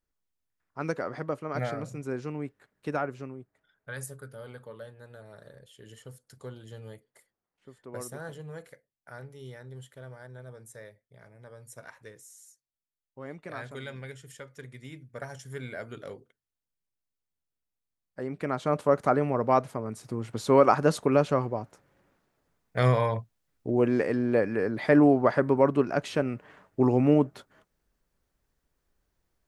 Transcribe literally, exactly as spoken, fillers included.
عندك بحب افلام اكشن مثلا نعم. زي جون ويك، كده عارف جون ويك؟ انا لسه كنت اقول لك والله ان انا ش- شفت كل جون ويك. شفت بس برضه انا كل. جون ويك عندي عندي مشكله معاه ان انا بنساه، يعني انا بنسى الاحداث. هو يمكن يعني كل عشان، لما اجي اشوف شابتر جديد بروح اشوف اللي قبله الاول. يمكن عشان اتفرجت عليهم ورا بعض فما نسيتوش، بس هو الاحداث كلها شبه بعض. اه اه. والحلو بحب برضه الاكشن والغموض.